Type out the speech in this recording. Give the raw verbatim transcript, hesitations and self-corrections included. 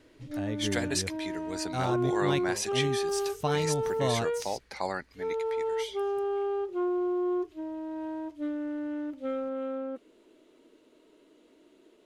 I agree Stratus Computer was in uh, Marlborough, Michael, Massachusetts, final producer thoughts? of fault-tolerant mini-computers.